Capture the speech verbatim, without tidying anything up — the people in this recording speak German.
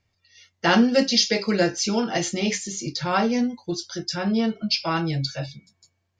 Dann wird die Spekulation als nächstes Italien, Großbritannien und Spanien treffen.